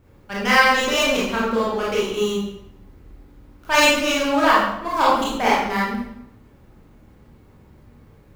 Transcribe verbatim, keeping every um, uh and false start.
มันหน้านี้ก็ยังเห็นทำตัวปกติดีใครจะรู้ล่ะว่าเขาคิดแบบนั้น